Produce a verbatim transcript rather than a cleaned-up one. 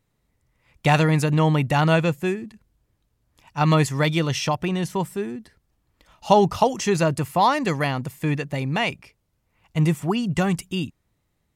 Gatherings are normally done over food. Our most regular shopping is for food. Whole cultures are defined around the food that they make. And if we don't eat,